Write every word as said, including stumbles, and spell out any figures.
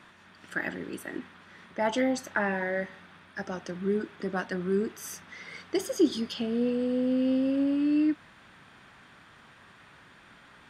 for every reason. Badgers are about the root, they're about the roots. This is a U K